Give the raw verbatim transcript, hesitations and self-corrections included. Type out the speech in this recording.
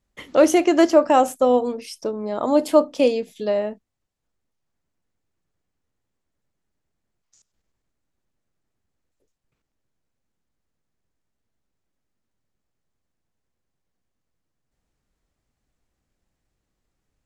O şekilde çok hasta olmuştum ya. Ama çok keyifli.